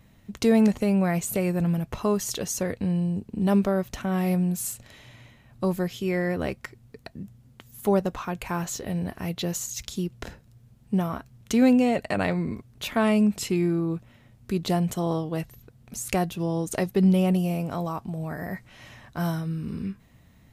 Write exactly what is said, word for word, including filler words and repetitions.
doing the thing where I say that I'm going to post a certain number of times over here, like for the podcast, and I just keep not doing it. And I'm trying to be gentle with schedules. I've been nannying a lot more. Um,